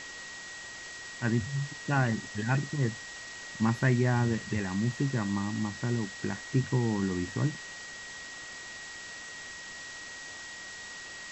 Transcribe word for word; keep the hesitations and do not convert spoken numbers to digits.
A ti te gusta el, el arte más allá de, de la música, más, más a lo plástico o lo visual.